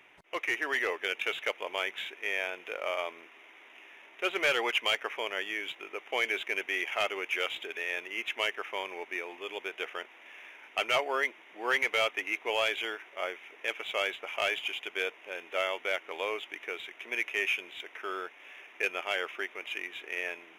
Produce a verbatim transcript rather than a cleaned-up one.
Okay, here we go. We're going to test a couple of mics, and um, doesn't matter which microphone I use. The, the point is going to be how to adjust it, and each microphone will be a little bit different. I'm not worrying, worrying about the equalizer. I've emphasized the highs just a bit and dialed back the lows because the communications occur in the higher frequencies, and